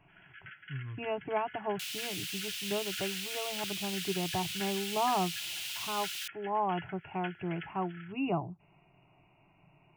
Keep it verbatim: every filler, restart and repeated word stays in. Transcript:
Mm-hmm. You know, throughout the whole series, you just know that they really have been trying to do their best, and I love how flawed her character is, how real